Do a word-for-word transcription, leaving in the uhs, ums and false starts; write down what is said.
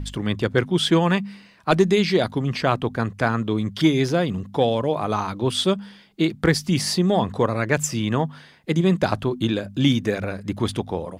strumenti a percussione, Adedeji ha cominciato cantando in chiesa, in un coro a Lagos e prestissimo, ancora ragazzino, è diventato il leader di questo coro.